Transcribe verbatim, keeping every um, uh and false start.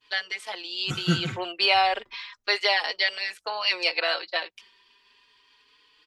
plan de salir y rumbear, pues ya, ya no es como de mi agrado, ya